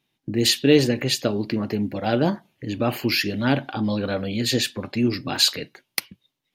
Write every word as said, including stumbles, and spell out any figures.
Després d'aquesta última temporada es va fusionar amb el Granollers Esportius Bàsquet.